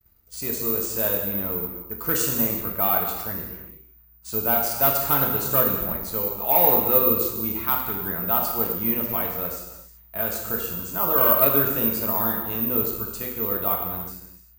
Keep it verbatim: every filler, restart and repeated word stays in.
C S Lewis said, you know, the Christian name for God is Trinity. So that's that's kind of the starting point. So all of those we have to agree on. That's what unifies us as Christians. Now there are other things that aren't in those particular documents